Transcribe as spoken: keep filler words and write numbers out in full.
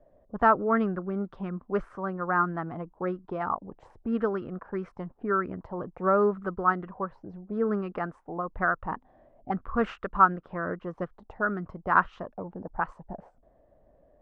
Without warning, the wind came whistling around them in a great gale, which speedily increased in fury until it drove the blinded horses reeling against the low parapet, and pushed upon the carriage as if determined to dash it over the precipice.